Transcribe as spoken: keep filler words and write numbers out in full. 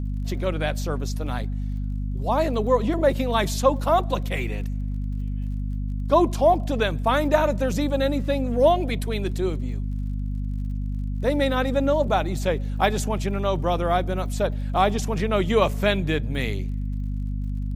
to go to that service tonight. Why in the world? You're making life so complicated. Amen. Go talk to them. Find out if there's even anything wrong between the two of you. They may not even know about it. You say, I just want you to know, brother, I've been upset. I just want you to know you offended me.